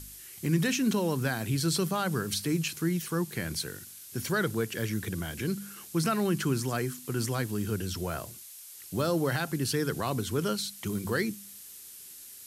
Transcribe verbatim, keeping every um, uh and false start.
In addition to all of that, he's a survivor of stage three throat cancer, the threat of which, as you can imagine, was not only to his life, but his livelihood as well. Well, we're happy to say that Rob is with us, doing great.